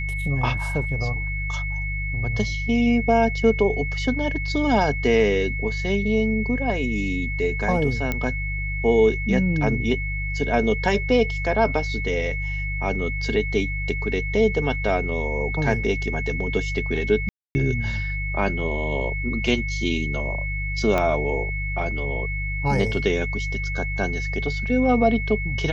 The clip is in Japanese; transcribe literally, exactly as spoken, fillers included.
てしまいましたあ、けど、そうか。うん、私はちょうどオプショナルツアーでごせんえんぐらいでガイはい、ドさんが、こう、うや、あの、ん、いつあの、台北駅からバスで、あの、連れて行ってくれて、で、また、あの、はい、台北駅まで戻してくれる、うん、あの、現地のツアーを、あの、ネットはい、で予約して使ったんですけど、それは割とうん